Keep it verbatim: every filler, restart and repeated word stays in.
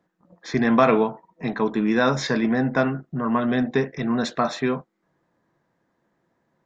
Sin embargo, en cautividad se alimentan normalmente en un espacio.